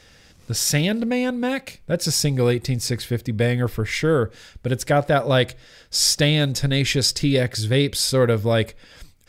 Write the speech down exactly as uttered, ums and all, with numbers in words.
The Sandman mech, that's a single eighteen six fifty banger for sure, but it's got that like Stan Tenacious T X Vapes sort of like